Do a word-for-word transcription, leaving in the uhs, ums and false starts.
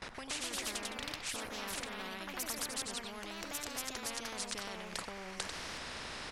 When she returned, shortly after nine, on Christmas morning, the man was dead and cold.